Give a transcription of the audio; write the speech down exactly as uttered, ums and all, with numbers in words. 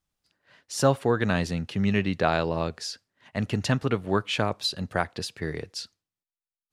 self-organizing community dialogues, and contemplative workshops and practice periods.